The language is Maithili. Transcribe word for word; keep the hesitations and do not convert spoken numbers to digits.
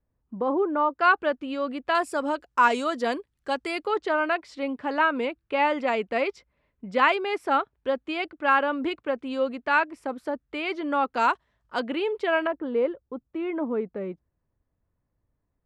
बहु नौका प्रतियोगितासभक आयोजन कतेको चरणक शृंखलामे कयल जाइत अछि, जाहिमे सँ प्रत्येक प्रारम्भिक प्रतियोगिताक सबसँ तेज नौका अग्रिम चरणक लेल उत्तीर्ण होइत अछि।